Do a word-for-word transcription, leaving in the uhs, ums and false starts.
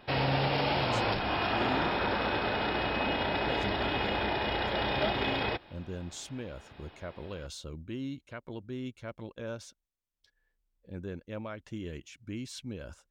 And then Smith with capital S. So B, capital B, capital S, and then M I T H, B Smith.